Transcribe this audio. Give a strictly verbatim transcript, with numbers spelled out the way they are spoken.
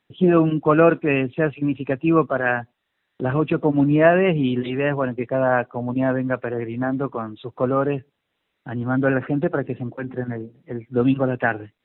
elegido un color que sea significativo para las ocho comunidades y la idea es bueno que cada comunidad venga peregrinando con sus colores, animando a la gente para que se encuentren el, el domingo a la tarde.